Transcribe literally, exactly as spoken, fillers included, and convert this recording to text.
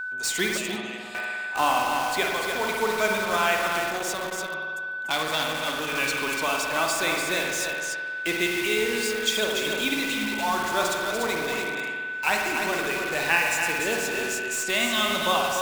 the streets. Uh, so yeah, about forty, forty-five minute ride up to Folsom. I was on a really nice coach class, and I'll say this. If it is chilly, even if you are dressed accordingly, I think one of the, the hacks to this is staying on the bus